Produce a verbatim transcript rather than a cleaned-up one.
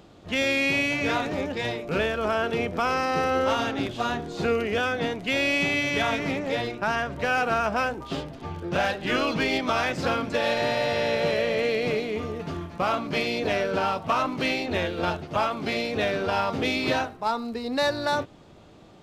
Gay, young and gay, little honey bun, honey bun, so young and gay, young and gay. I've got a hunch that you'll be mine someday. Bambinella, bambinella, bambinella mia, bambinella.